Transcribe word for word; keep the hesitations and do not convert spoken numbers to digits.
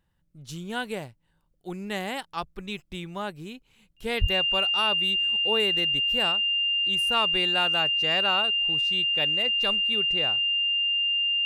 जि'यां गै उ'न्नै अपनी टीमा गी खेढै पर हावी होए दे दिक्खेआ, इसाबेला दा चेह्‌रा खुशी कन्नै चमकी उट्ठेआ।